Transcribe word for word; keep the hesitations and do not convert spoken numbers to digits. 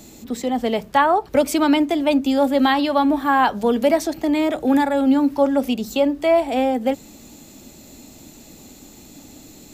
instituciones del Estado. Próximamente, el veintidós de mayo, vamos a volver a sostener una reunión con los dirigentes eh, del